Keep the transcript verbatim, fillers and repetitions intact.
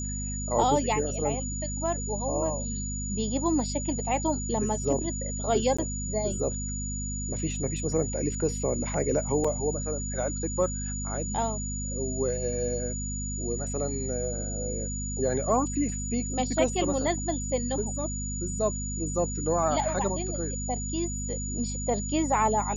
آه، آه، جزء كبير يعني مثلًا العيال بتكبر وهُم آه. بي بيجيبوا المشاكل بتاعتهم لمّا بالضبط، كبرت اتغيّرت بالضبط، إزاي. بالضبط. ما فيش ما فيش مثلًا تأليف قصة والّا حاجة، لأ هو هو مثلًا العيال بتكبر عادي آه. و ومثلًا يعني آه في في في قصة مشاكل مثلًا. مناسبة لسنّهم. بالضبط، بالضبط، بالضبط، اللي هو لأ حاجة وبعدين منطقية. التركيز مش التركيز على ع